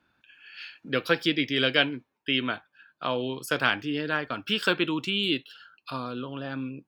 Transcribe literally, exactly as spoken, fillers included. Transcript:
เดี๋ยวค่อยคิดอีกทีแล้วกันธีมอะเอาสถานที่ให้ได้ก่อนพี่เคยไปดูที่เอ่อโรงแรม